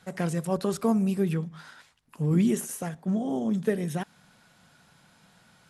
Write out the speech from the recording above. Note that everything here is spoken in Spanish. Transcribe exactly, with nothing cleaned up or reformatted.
sacarse fotos conmigo y yo, uy, esto está como interesante.